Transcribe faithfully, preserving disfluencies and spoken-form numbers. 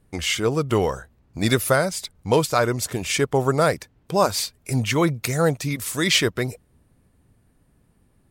Shill Adore. Need it fast? Most items can ship overnight. Plus, enjoy guaranteed free shipping